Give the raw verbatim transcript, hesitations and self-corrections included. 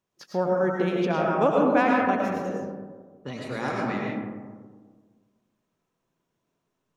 for her day job. Welcome back, Alexis. Thanks for having me.